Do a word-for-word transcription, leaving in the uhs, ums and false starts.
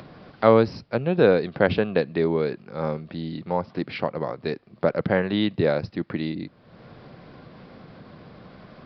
I was under the impression that they would um, be more slipshod about it, but apparently they are still pretty